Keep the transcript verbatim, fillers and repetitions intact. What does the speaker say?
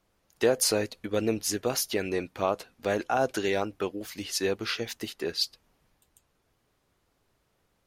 Derzeit übernimmt Sebastian den Part, weil Adrian beruflich sehr beschäftigt ist.